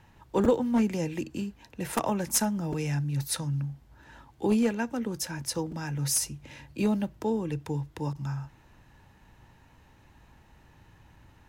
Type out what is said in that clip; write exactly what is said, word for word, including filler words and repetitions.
O loo mai le alii le whaolatanga o e ami o tonu. O ia lava lo tātou malosi i ona pō le puapua ngā.